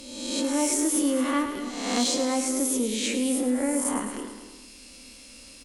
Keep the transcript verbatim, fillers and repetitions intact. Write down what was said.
She likes to see you happy, as she likes to see the trees and birds happy.